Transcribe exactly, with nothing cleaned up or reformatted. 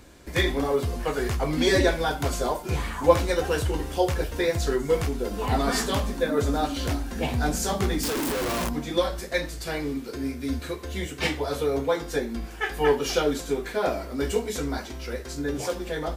When I was a mere young lad myself, yeah. working at a place called the Polka Theatre in Wimbledon, yeah. and I started there as an usher, yeah. and somebody said, would you like to entertain the, the queues of people as they were waiting for the shows to occur? And they taught me some magic tricks, and then yeah. somebody came up